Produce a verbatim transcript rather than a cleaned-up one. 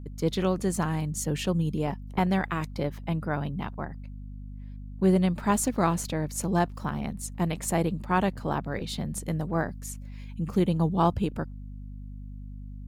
digital design, social media, and their active and growing network. With an impressive roster of celeb clients and exciting product collaborations in the works, including a wallpaper